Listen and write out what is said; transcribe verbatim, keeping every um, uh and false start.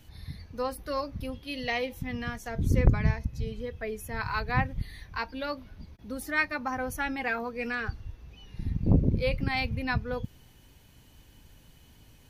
दोस्तों, क्योंकि लाइफ है ना सबसे बड़ा चीज़ है पैसा। अगर आप लोग दूसरा का भरोसा में रहोगे ना, एक ना एक दिन आप लोग